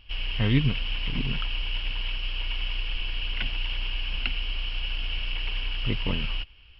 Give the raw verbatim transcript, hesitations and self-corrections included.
А видно? Видно. Прикольно.